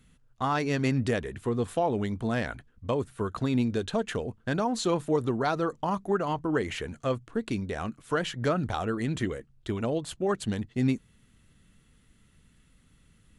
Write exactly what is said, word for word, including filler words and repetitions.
I am indebted for the following plan, both for cleaning the touch hole and also for the rather awkward operation of pricking down fresh gunpowder into it, to an old sportsman in the